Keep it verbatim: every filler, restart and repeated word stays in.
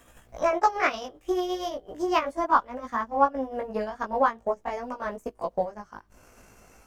งั้นตรงไหนพี่พี่แยมช่วยบอกได้ไหมคะเพราะว่ามันมันเยอะค่ะเมื่อวานโพสต์ไปตั้งประมาณสิบกว่าโพสต์อะค่ะ